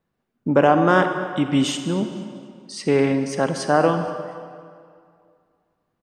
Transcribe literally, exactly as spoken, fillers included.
Brahma y Vishnu se enzarzaron